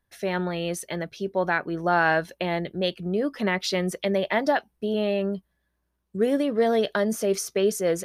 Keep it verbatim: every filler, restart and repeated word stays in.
families and the people that we love and make new connections, and they end up being really, really unsafe spaces.